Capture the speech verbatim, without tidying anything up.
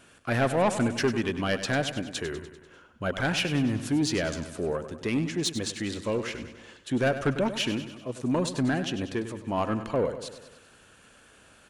I have often attributed my attachment to, my passion and enthusiasm for, the dangerous mysteries of ocean to that production of the most imaginative of modern poets.